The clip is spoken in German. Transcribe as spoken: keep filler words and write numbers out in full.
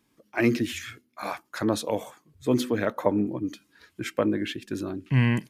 eigentlich ah, kann das auch sonst woher kommen und eine spannende Geschichte sein.